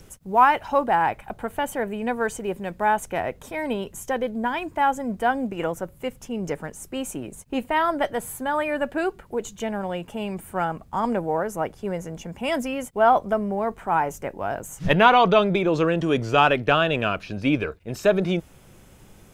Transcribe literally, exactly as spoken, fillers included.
Wyatt Hoback, a professor of the University of Nebraska at Kearney, studied nine thousand dung beetles of fifteen different species. He found that the smellier the poop, which generally came from omnivores like humans and chimpanzees, well, the more prized it was. And not all dung beetles are into exotic dining options either. In seventeen